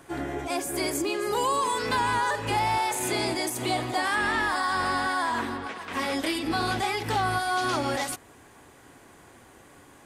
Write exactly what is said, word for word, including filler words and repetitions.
Este es mi mundo que se despierta al ritmo del corazón.